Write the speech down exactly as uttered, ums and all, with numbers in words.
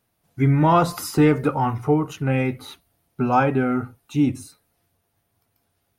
We must save the unfortunate blighter, Jeeves.